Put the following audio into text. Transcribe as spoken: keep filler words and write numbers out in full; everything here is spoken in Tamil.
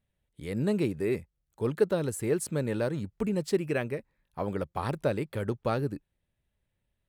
என்னங்க இது! கொல்கத்தால சேல்ஸ்மென் எல்லாரும் இப்படி நச்சரிக்கறாங்க, அவங்கள பார்த்தாலே கடுப்பாகுது.